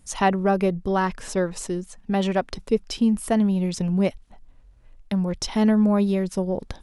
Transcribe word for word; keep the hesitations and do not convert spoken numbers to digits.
had rugged black surfaces, measured up to fifteen centimeters in width, and were ten or more years old.